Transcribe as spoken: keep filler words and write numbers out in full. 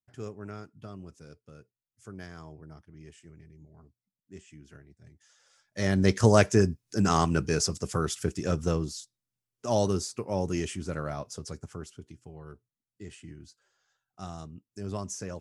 to it. We're not done with it, but for now, we're not going to be issuing any more issues or anything. And they collected an omnibus of the first fifty of those, all those, all the issues that are out. So it's like the first fifty-four issues. Um, it was on sale